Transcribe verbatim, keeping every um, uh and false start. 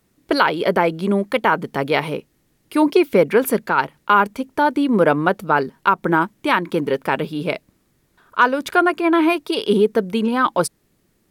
ਭਲਾਈ ਅਦਾਇਗੀ ਨੂੰ ਘਟਾ ਦਿੱਤਾ ਗਿਆ ਹੈ ਕਿਉਂਕਿ ਫੈਡਰਲ ਸਰਕਾਰ ਆਰਥਿਕਤਾ ਦੀ ਮੁਰੰਮਤ ਵੱਲ ਆਪਣਾ ਧਿਆਨ ਕੇਂਦਰਿਤ ਕਰ ਰਹੀ ਹੈ। ਆਲੋਚਕਾਂ ਦਾ ਕਹਿਣਾ ਹੈ ਕਿ ਇਹ ਤਬਦੀਲੀਆਂ